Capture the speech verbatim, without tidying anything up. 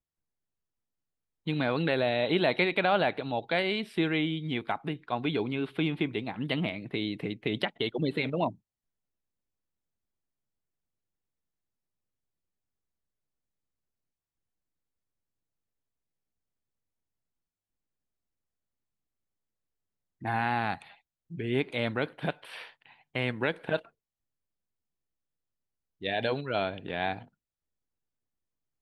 Nhưng mà vấn đề là ý là cái cái đó là cái- một cái series nhiều tập đi, còn ví dụ như phim phim điện ảnh chẳng hạn thì thì thì chắc chị cũng hay xem đúng không? À, biết, em rất thích, em rất thích. Dạ đúng rồi, dạ.